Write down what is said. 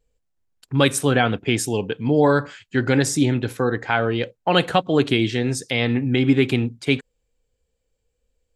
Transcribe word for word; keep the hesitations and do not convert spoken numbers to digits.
might slow down the pace a little bit more. You're going to see him defer to Kyrie on a couple occasions, and maybe they can take